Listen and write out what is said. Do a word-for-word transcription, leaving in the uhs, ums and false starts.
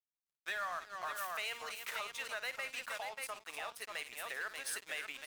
There are, are family coaches. Now, they may be called something else. It may be therapists. It may be